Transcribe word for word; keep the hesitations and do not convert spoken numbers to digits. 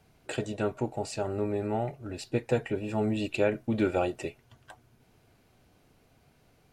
Le crédit d'impôt concerne nommément le spectacle vivant musical ou de variétés.